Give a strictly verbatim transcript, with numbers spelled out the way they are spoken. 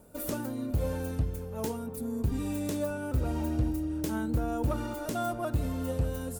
Fine girl, I want to be alone, and I want nobody else.